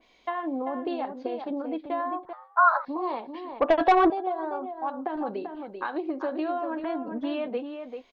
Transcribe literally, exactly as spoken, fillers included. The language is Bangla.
নদী আছে, সেই নদীটা, হ্যাঁ ওটা তো আমাদের আহ, পদ্মা নদী। আমি যদিও মানে গিয়ে দেখি